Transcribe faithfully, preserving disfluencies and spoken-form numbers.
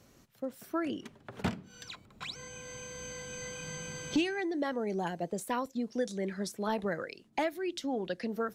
for free. Here in the Memory Lab at the South Euclid Lyndhurst Library, every tool to convert